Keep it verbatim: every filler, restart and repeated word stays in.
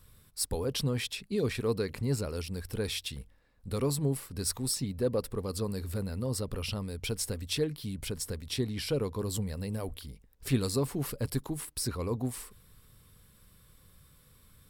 Społeczność i ośrodek niezależnych treści. Do rozmów, dyskusji i debat prowadzonych w N N O zapraszamy przedstawicielki i przedstawicieli szeroko rozumianej nauki, filozofów, etyków, psychologów,